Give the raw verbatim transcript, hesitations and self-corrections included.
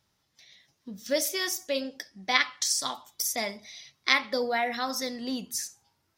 Vicious Pink backed Soft Cell at the warehouse in Leeds.